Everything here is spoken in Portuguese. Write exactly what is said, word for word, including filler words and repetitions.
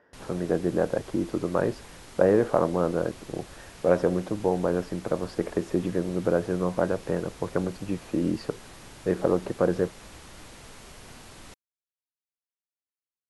a família dele é daqui e tudo mais. Daí ele fala, mano, é, o Brasil é muito bom, mas assim, pra você crescer vivendo no Brasil não vale a pena, porque é muito difícil. Ele falou que, por exemplo,